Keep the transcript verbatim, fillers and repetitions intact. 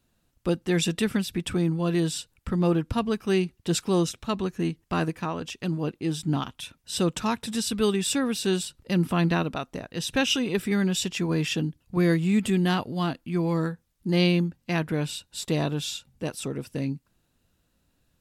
But there's a difference between what is promoted publicly, disclosed publicly by the college, and what is not. So talk to Disability Services and find out about that, especially if you're in a situation where you do not want your name, address, status, that sort of thing